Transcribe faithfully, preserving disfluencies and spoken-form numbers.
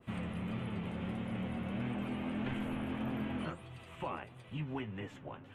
Fine, you win this one.